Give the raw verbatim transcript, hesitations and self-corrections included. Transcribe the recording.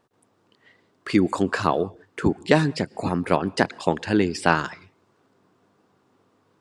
ผิวของเขาถูกย่างจากความร้อนจัดของทะเลทราย